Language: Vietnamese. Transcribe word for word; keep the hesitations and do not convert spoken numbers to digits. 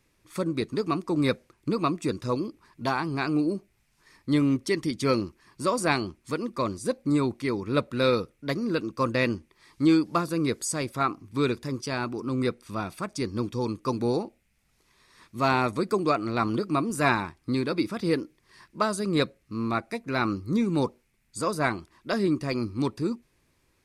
phân biệt nước mắm công nghiệp, nước mắm truyền thống đã ngã ngũ. Nhưng trên thị trường, rõ ràng vẫn còn rất nhiều kiểu lập lờ, đánh lận con đen, như ba doanh nghiệp sai phạm vừa được Thanh tra Bộ Nông nghiệp và Phát triển Nông thôn công bố. Và với công đoạn làm nước mắm giả như đã bị phát hiện, ba doanh nghiệp mà cách làm như một, rõ ràng đã hình thành một thứ